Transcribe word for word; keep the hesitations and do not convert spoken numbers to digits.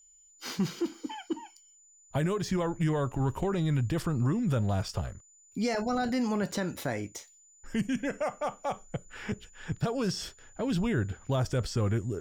I notice you are you are recording in a different room than last time. Yeah, well, I didn't want to tempt fate. Yeah. That was that was weird last episode. It,